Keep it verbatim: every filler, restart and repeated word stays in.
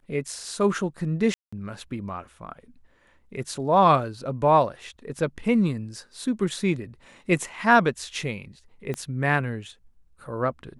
Its social condition must be modified, its laws abolished, its opinions superseded, its habits changed, its manners corrupted.